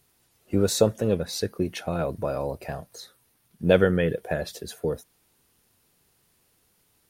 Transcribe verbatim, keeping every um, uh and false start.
He was something of a sickly child by all accounts; never made it past his fourth.